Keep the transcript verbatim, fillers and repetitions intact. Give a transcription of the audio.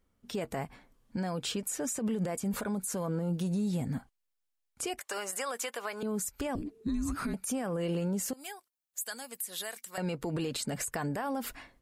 Кета — научиться соблюдать информационную гигиену. Те, кто сделать этого не успел, не захотел или не сумел, становятся жертвами публичных скандалов,